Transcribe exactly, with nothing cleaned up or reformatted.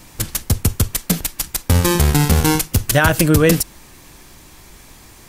Yeah, I think we win.